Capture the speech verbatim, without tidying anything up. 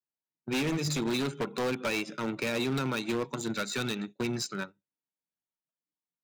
Viven distribuidos por todo el país, aunque hay una mayor concentración en Queensland.